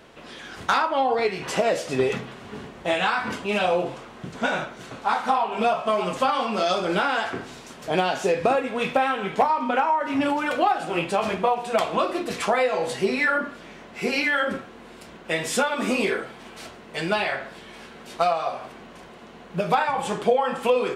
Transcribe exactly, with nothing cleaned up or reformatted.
I've already tested it, and I, you know, I called him up on the phone the other night, and I said, buddy, we found your problem, but I already knew what it was when he told me bolt it on. Look at the trails here, here, and some here, and there. Uh, the valves are pouring fluid.